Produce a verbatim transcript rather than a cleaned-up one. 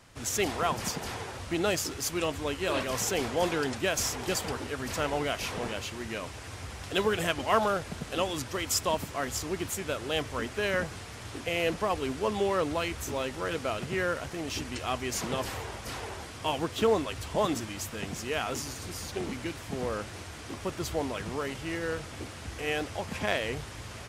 the same route. Be nice so we don't have to, like, yeah, like I was saying, wander and guess, guesswork every time. Oh gosh, oh gosh, here we go. And then we're gonna have armor and all this great stuff. All right, so we can see that lamp right there, and probably one more light, like right about here. I think this should be obvious enough. Oh, we're killing like tons of these things. Yeah, this is this is gonna be good for. We'll put this one like right here, and okay.